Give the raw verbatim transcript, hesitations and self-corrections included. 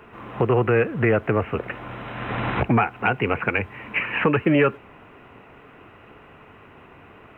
ほどほどでやってます。まあなんて言いますかね、その日によって